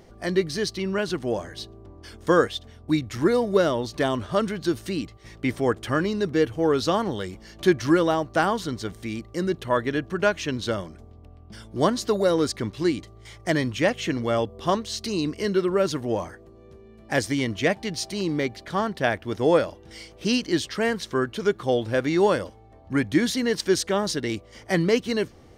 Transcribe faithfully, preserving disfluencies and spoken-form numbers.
and existing reservoirs. First, we drill wells down hundreds of feet before turning the bit horizontally to drill out thousands of feet in the targeted production zone. Once the well is complete, an injection well pumps steam into the reservoir. As the injected steam makes contact with oil, heat is transferred to the cold heavy oil, reducing its viscosity and making it